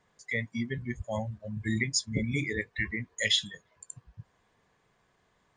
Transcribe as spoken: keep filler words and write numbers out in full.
can even be found on buildings mainly erected in ashlar.